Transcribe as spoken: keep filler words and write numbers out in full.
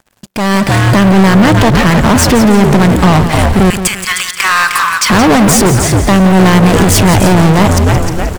ตามเวลามาตรฐานออสเตรเลียตะวันออกหรือเจ็ดนาฬิกาของเช้าวันศุกร์ตามเวลาในอิสราเอลและ